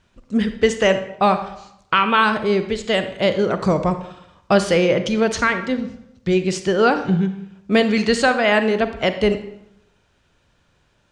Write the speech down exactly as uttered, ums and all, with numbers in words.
bestand og Amager bestand af edderkopper, og sagde, at de var trængte begge steder. Mm-hmm. Men ville det så være netop, at den